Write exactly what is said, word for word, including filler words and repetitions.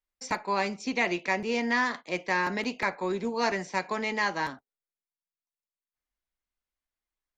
Ezako aintzirarik handiena eta Amerikako hirugarren sakonena da.